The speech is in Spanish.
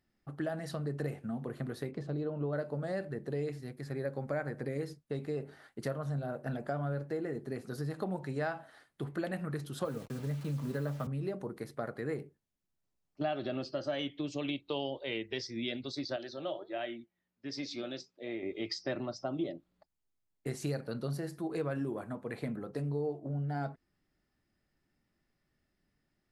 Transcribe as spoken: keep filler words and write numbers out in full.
Los planes son de tres, ¿no? Por ejemplo, si hay que salir a un lugar a comer, de tres, si hay que salir a comprar, de tres, si hay que echarnos en la, en la cama a ver tele, de tres. Entonces es como que ya tus planes no eres tú solo, tienes que incluir a la familia porque es parte de. Claro, ya no estás ahí tú solito eh, decidiendo si sales o no, ya hay decisiones eh, externas también. Es cierto, entonces tú evalúas, ¿no? Por ejemplo, tengo una